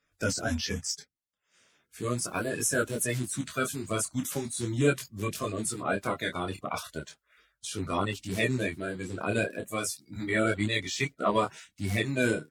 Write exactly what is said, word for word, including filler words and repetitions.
das einschätzt. Für uns alle ist ja tatsächlich zutreffend, was gut funktioniert, wird von uns im Alltag ja gar nicht beachtet. Schon gar nicht die Hände. Ich meine, wir sind alle etwas mehr oder weniger geschickt, aber die Hände